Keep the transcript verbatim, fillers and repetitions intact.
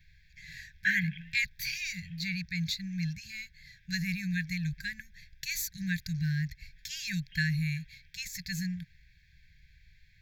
ਪਰ ਇੱਥੇ ਜਿਹੜੀ ਪੈਨਸ਼ਨ ਮਿਲਦੀ ਹੈ ਵਧੇਰੀ ਉਮਰ ਦੇ ਲੋਕਾਂ ਨੂੰ ਕਿਸ ਉਮਰ ਤੋਂ ਬਾਅਦ ਕੀ ਯੋਗਤਾ ਹੈ, ਕੀ ਸਿਟੀਜ਼ਨ